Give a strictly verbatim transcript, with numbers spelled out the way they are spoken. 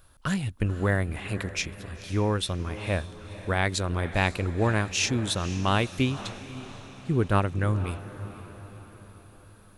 I had been wearing a handkerchief like yours on my head, rags on my back, and worn-out shoes on my feet. You would not have known me.